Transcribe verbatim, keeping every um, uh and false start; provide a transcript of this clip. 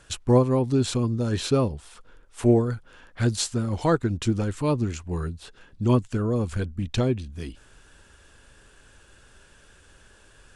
brought all this on thyself. For, hadst thou hearkened to thy father's words, naught thereof had betided thee.